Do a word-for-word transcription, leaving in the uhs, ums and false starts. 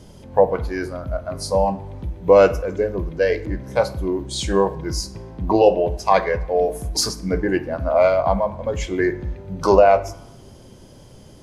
properties and, and so on. But at the end of the day, it has to serve this global target of sustainability. And uh, I'm, I'm actually glad